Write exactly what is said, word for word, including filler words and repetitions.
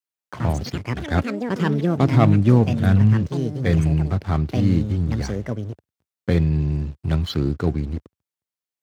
อ๋อ สิบ ครับ พระธรรมโยบ พระธรรมโยบนั้นเป็นพระธรรมที่ยิ่งใหญ่ เป็นหนังสือกวีนิพนธ์